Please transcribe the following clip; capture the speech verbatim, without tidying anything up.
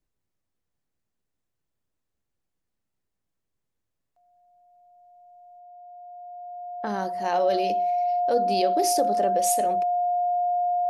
Ah, cavoli. Oddio, questo potrebbe essere un